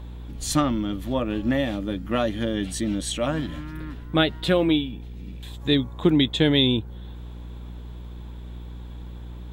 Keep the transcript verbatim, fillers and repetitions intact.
some of what are now the great herds in Australia. Mate, tell me, there couldn't be too many